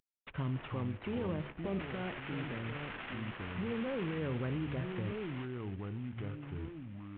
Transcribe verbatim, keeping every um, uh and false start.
comes from T O S Sponsor eBay. You'll know real when you get it.